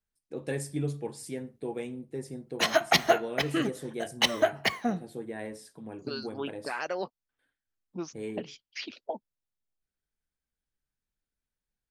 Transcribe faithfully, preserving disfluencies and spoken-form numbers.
o tres kilos por ciento veinte, ciento veinticinco dólares y eso ya es muy barato. O sea, eso ya es como el, Eso un es buen muy precio. caro. Es Sí. carísimo.